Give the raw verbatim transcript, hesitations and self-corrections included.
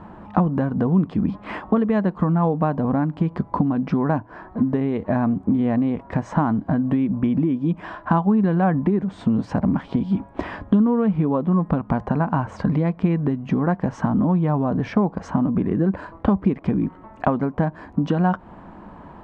او دردونکې وي. ولې بیا د کرونا وبا دوران کې که کومه جوړه د یعنی کسان دوی بیلیږي هغوی له لا ډېرو ستونزو سره مخ کېږي. د نورو هیوادونو پر پرتله استرالیا کې د جوړه کسانو یا واده شوو کسانو بیلیدل توپیر کوي او دلته جلا